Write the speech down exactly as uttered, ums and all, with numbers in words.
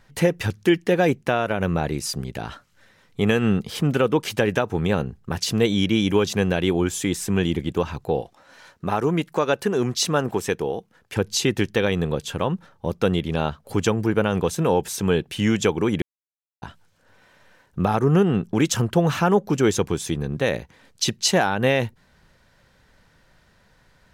밭에 볕들 때가 있다라는 말이 있습니다. 이는 힘들어도 기다리다 보면 마침내 일이 이루어지는 날이 올 수 있음을 이르기도 하고, 마루 밑과 같은 음침한 곳에도 볕이 들 때가 있는 것처럼 어떤 일이나 고정불변한 것은 없음을 비유적으로 이릅니다. 마루는 우리 전통 한옥 구조에서 볼 수 있는데, 집체 안에